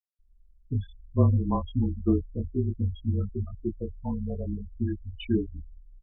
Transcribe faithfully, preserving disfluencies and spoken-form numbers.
Quando o máximo de dois pontos de continuidade na aplicação é meramente repetitivo.